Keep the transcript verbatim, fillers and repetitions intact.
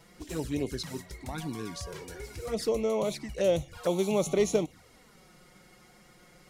Eu vi no Facebook mais de um mês, sabe, né? Lançou não, acho que é, talvez umas três semanas.